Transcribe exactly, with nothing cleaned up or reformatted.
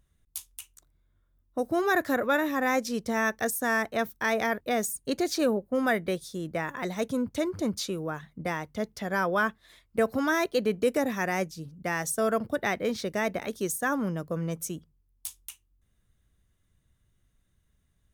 Hukumar Karɓar Haraji ta Ƙasa F I R S ita ce hukumar da ke da alhakin tantancewa da tattarawa da kuma ƙididdigar haraji da sauran kuɗaɗen shiga da ake samu na gwamnati.